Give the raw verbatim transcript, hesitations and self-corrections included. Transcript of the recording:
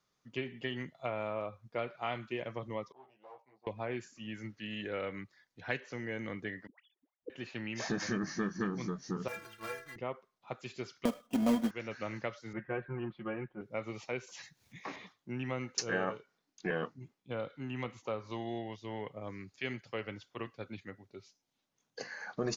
Ge gegen äh, galt A M D einfach nur als, oh, die laufen so heiß, die sind wie, ähm, wie Heizungen und den etliche Memes. Und seit es Ryzen gab, hat sich das Blatt genau gewendet. Dann gab es diese gleichen Memes wie bei Intel. Also das heißt, niemand, äh, ja. Ja. Ja, niemand ist da so, so ähm, firmentreu, wenn das Produkt halt nicht mehr gut ist. Und ich